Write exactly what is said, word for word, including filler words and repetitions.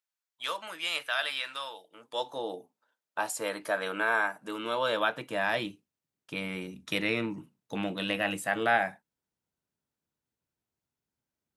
Yo muy bien, estaba leyendo un poco acerca de una, de un nuevo debate que hay, que quieren como que legalizar la,